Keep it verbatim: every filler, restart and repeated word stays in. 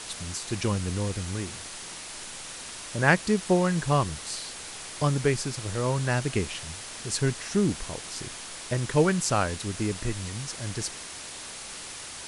to join the Northern League. An active foreign commerce, on the basis of her own navigation, is her true policy, and coincides with the opinions and dis